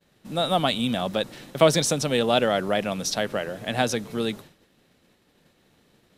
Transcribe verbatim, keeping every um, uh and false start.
not, not my email, but if I was going to send somebody a letter, I'd write it on this typewriter, and has a really